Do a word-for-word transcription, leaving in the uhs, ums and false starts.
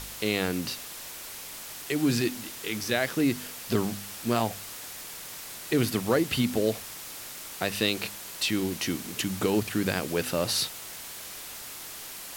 And it was exactly the, well, it was the right people, I think, to to to go through that with us.